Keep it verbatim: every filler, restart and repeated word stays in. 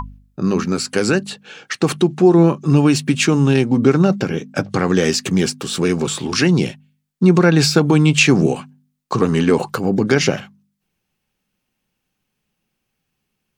Нужно сказать, что в ту пору новоиспеченные губернаторы, отправляясь к месту своего служения, не брали с собой ничего, кроме легкого багажа.